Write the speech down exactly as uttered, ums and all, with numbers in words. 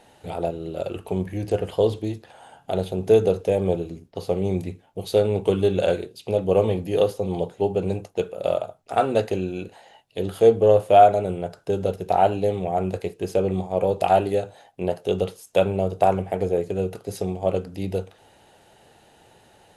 على ال- الكمبيوتر الخاص بيك علشان تقدر تعمل التصاميم دي. وخصوصا ان كل ال- اسمها البرامج دي اصلا مطلوب ان انت تبقى عندك ال- الخبرة فعلا انك تقدر تتعلم، وعندك اكتساب المهارات عالية، انك تقدر تستنى وتتعلم حاجة زي كده وتكتسب مهارة جديدة.